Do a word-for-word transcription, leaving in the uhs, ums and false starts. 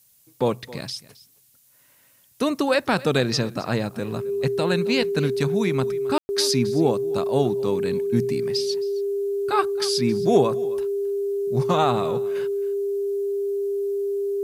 podcast. Tuntuu epätodelliselta ajatella, että olen viettänyt jo huimat kaksi vuotta outouden ytimessä. Kaksi vuotta! Wow!